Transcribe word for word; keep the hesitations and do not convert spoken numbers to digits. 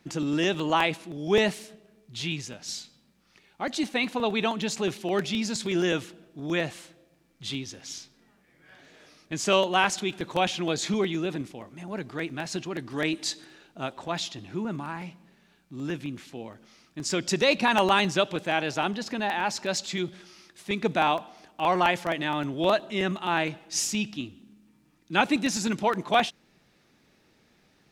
to live life with Jesus. Aren't you thankful that we don't just live for Jesus, we live with Jesus? And so last week the question was, who are you living for? Man, what a great message. What a great uh, question. Who am I living for? And so today kind of lines up with that, as I'm just going to ask us to think about our life right now and what am I seeking? And I think this is an important question.